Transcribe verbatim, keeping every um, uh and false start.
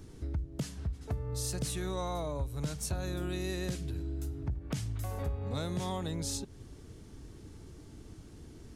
Set you off and I tie you red. My mornings